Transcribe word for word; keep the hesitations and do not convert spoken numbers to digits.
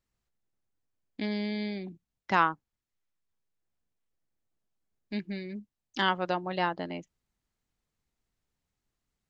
Hum, tá. Uhum. Ah, vou dar uma olhada nesse.